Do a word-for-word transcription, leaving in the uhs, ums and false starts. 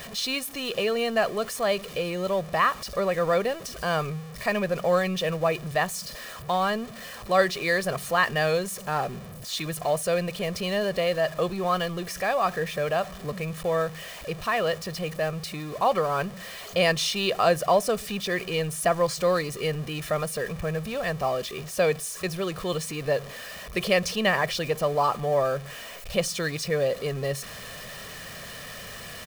She's the alien that looks like a little bat or like a rodent, um, kind of with an orange and white vest on, large ears and a flat nose. Um, she was also in the cantina the day that Obi-Wan and Luke Skywalker showed up looking for a pilot to take them to Alderaan. And she is also featured in several stories in the From a Certain Point of View anthology. So it's it's really cool to see that the cantina actually gets a lot more history to it in this.